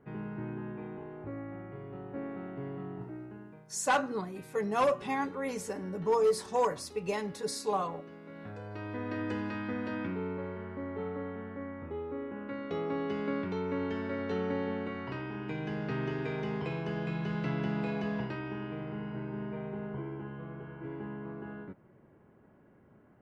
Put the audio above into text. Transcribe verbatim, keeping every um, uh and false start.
Suddenly, for no apparent reason, the boy's horse began to slow.